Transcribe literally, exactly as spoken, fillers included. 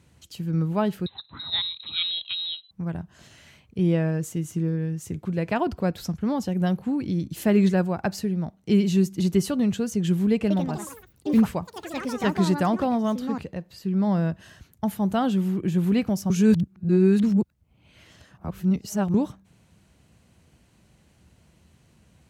Si tu veux me voir, il faut... Voilà. Et euh, c'est, c'est, le, c'est le coup de la carotte, quoi, tout simplement. C'est-à-dire que d'un coup, il, il fallait que je la voie, absolument. Et je, j'étais sûre d'une chose, c'est que je voulais qu'elle m'embrasse. Une, Une fois. fois. C'est-à-dire que j'étais, C'est-à-dire que j'étais encore dans un truc absolument euh, enfantin. Je, je voulais qu'on s'en... Je... de... Alors, venu ça lourd.